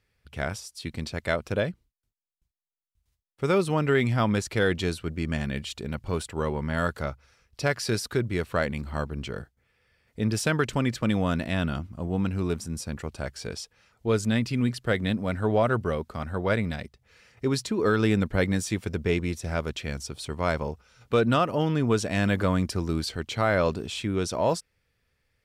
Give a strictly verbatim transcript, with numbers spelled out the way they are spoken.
podcasts you can check out today. For those wondering how miscarriages would be managed in a post-Roe America, Texas could be a frightening harbinger. In December twenty twenty-one, Anna, a woman who lives in Central Texas, was nineteen weeks pregnant when her water broke on her wedding night. It was too early in the pregnancy for the baby to have a chance of survival, but not only was Anna going to lose her child, she was also